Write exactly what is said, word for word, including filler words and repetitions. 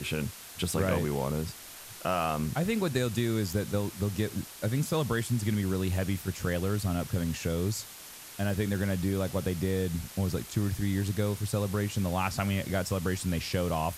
just like right. Obi-Wan is. Um, I think what they'll do is that they'll they'll get. I think Celebration's going to be really heavy for trailers on upcoming shows, and I think they're going to do like what they did. What was it, like two or three years ago for Celebration? The last time we got Celebration, they showed off